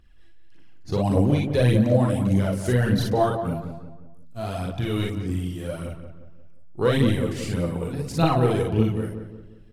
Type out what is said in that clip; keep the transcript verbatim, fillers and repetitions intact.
So on a weekday morning, you have Farron Sparkman uh, doing the uh, radio show, and it's not really a bluegrass.